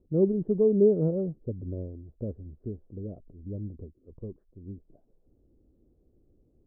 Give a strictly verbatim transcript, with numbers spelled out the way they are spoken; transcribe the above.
"Nobody shall go near her," said the man, starting fiercely up as the undertaker approached the recess.